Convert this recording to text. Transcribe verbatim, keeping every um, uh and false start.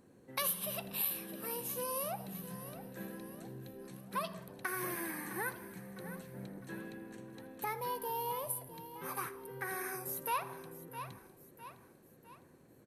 おいしい？はい、あーダメです。ほら、あーして。